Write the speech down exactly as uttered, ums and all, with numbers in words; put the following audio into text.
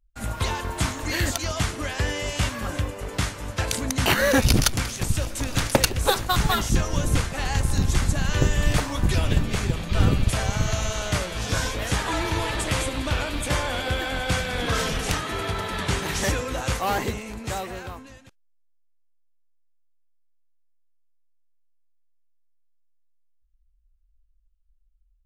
Alright, go, go, go.